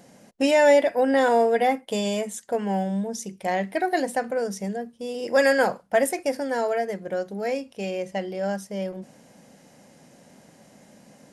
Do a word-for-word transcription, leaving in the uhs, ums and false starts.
Fui a ver una obra que es como un musical, creo que la están produciendo aquí. Bueno, no, parece que es una obra de Broadway que salió hace un